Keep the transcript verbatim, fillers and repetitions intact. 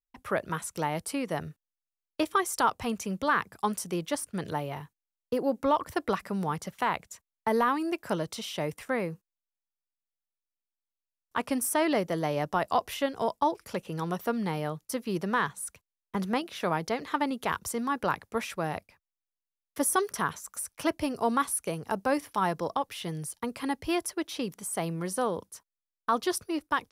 separate mask layer to them. If I start painting black onto the adjustment layer, it will block the black and white effect, allowing the colour to show through. I can solo the layer by Option or Alt-clicking on the thumbnail to view the mask, and make sure I don't have any gaps in my black brushwork. For some tasks, clipping or masking are both viable options and can appear to achieve the same result. I'll just move back